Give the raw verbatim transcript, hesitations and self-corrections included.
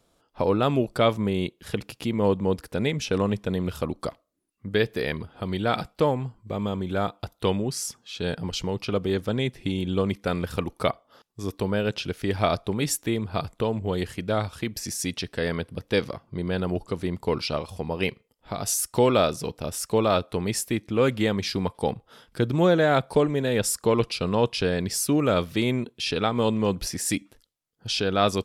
העולם מורכב מחלקיקים מאוד מאוד קטנים שלא ניתנים לחלוקה. בהתאם, המילה אטום באה מהמילה אטומוס, שהמשמעות שלה ביוונית היא לא ניתן לחלוקה. זאת אומרת שלפי האטומיסטים, האטום הוא היחידה הכי בסיסית שקיימת בטבע, ממנה מורכבים כל שאר החומרים. האסכולה הזאת, האסכולה האטומיסטית, לא הגיעה משום מקום. קדמו אליה כל מיני אסכולות שונות שניסו להבין שאלה מאוד מאוד בסיסית. השאלה הזאת